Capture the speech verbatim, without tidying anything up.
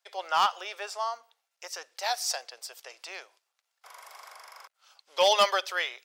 people not leave Islam, it's a death sentence if they do. Goal number three,